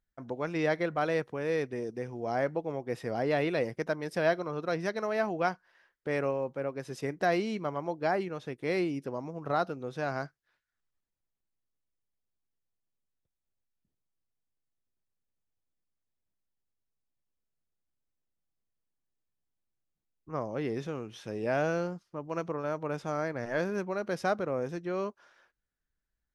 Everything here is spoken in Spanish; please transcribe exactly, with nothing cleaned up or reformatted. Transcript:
Tampoco es la idea que el Vale después de, de, de jugar Evo como que se vaya ahí, la idea es que también se vaya con nosotros, así sea que no vaya a jugar, pero, pero que se sienta ahí, mamamos gallo y no sé qué, y tomamos un rato, entonces, ajá. No, oye, eso, o sea, ya no pone problema por esa vaina, a veces se pone pesado, pero a veces yo